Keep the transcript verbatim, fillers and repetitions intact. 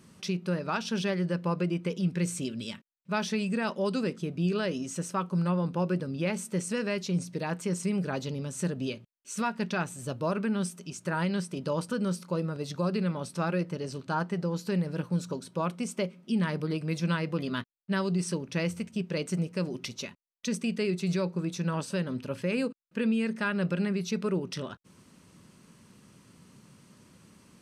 Čito je vaša želja da pobedite impresivnija. Vaša igra oduvek je bila i sa svakom novom pobedom jeste sve veća inspiracija svim građanima Srbije. Svaka čast za borbenost, istrajnost i doslednost kojima već godinama ostvarujete rezultate dostojne vrhunskog sportiste i najboljeg među najboljima, navodi se u čestitki predsjednika Vučića. Čestitajući Đokoviću na osvojenom trofeju, premijerka Ana Brnabić je poručila: